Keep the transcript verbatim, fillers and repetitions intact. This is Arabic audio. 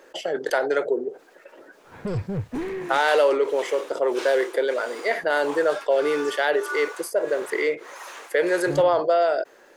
البيت عندنا كله. تعال اقول لكم مشروع التخرج بتاعي بيتكلم عن ايه. احنا عندنا القوانين مش عارف ايه بتستخدم في ايه، فاهم؟ لازم طبعا بقى